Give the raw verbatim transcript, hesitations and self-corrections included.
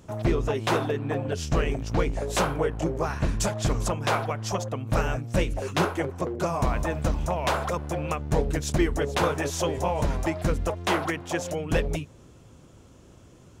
Feels a healing in a strange way. Somewhere do I touch them, somehow I trust them. Find faith, looking for God in the heart, up in my broken spirit. But it's so hard because the fear, it just won't let me